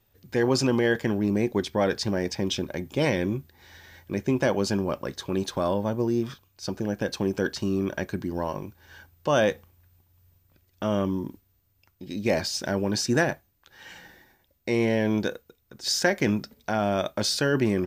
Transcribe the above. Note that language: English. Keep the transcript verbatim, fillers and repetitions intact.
there was an American remake which brought it to my attention again. And I think that was in what, like twenty twelve, I believe, something like that, twenty thirteen. I could be wrong. But, um, yes, I want to see that. And second, uh, a Serbian